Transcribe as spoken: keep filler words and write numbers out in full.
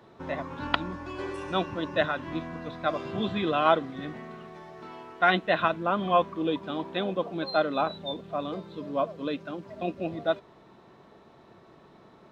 terra por cima. Não foi enterrado vivo, porque os cabas fuzilaram mesmo. Está enterrado lá no Alto do Leitão. Tem um documentário lá falando sobre o Alto do Leitão. Estão convidados